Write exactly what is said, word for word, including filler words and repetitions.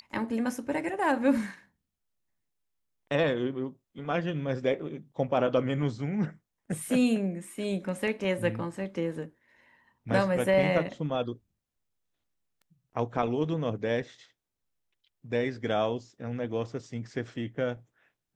É um clima super agradável. É, eu, eu imagino, mas de- comparado a menos um, Sim, sim, com certeza, com certeza. Não, mas mas para quem está é. acostumado ao calor do Nordeste, dez graus é um negócio assim que você fica.